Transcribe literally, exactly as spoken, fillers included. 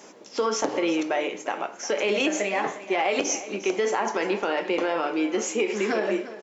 so Saturday we buy Starbucks. So at least, yeah, at least you can just ask money from like Perumal Mummy, just save little bit.